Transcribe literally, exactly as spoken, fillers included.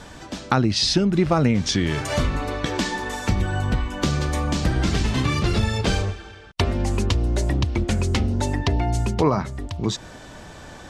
Alexandre Valente. Olá, você...